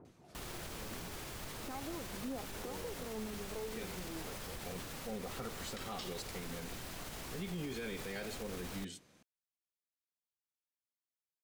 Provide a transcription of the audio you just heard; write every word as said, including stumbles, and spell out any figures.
Now look, нет, кто выиграл на Евровидении? Only the one hundred percent Hot Wheels came in. And you can use anything, I just wanted to use